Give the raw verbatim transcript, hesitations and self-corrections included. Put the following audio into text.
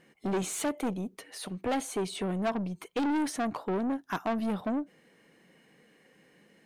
Les satellites sont placés sur une orbite héliosynchrone à environ